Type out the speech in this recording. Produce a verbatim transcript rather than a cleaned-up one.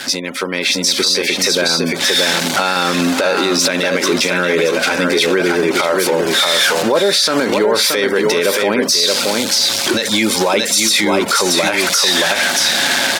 information specific to them, specific to them um, that um, is dynamically that is generated, dynamically I think is really, really powerful. Really, really powerful. What are some of what your some favorite, of your data, favorite points data points that you've liked, that you've to, liked collect, to collect